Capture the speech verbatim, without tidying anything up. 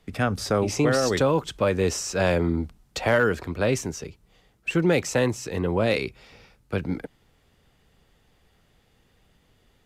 the camp. So he seems where are stoked we? by this um, terror of complacency, which would make sense in a way, but